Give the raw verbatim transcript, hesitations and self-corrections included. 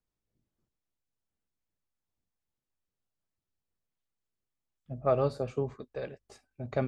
خلاص أشوف التالت نكمل.